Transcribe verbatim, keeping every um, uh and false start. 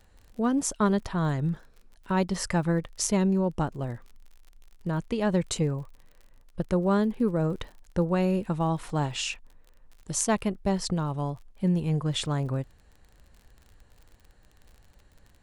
Once on a time, I discovered Samuel Butler, not the other two, but the one who wrote The Way of All Flesh, the second best novel in the English language.